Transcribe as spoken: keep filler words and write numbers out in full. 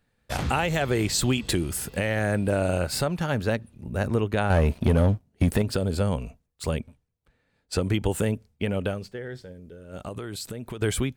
I have a sweet tooth, and uh, sometimes that, that little guy, you know, he thinks on his own. It's like some people think, you know, downstairs, and uh, others think with their sweet